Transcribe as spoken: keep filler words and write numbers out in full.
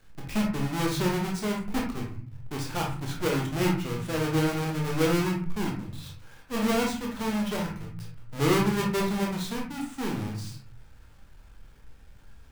The pupil reasserted itself quickly. This half-disclosed nature fell around in a row of pools. A rascal-colored jacket, lowered in the bottom of a simple frieze.